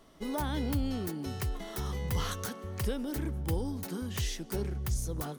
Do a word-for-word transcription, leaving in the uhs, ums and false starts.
Lan baqıt ömür bo'ldi shukr sibaq